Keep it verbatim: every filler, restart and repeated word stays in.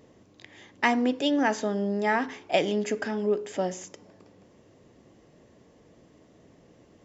I'm meeting Lasonya at Lim Chu Kang Road first